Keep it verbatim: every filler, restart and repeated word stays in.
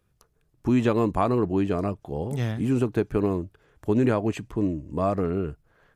부의장은 반응을 보이지 않았고 예. 이준석 대표는 본인이 하고 싶은 말을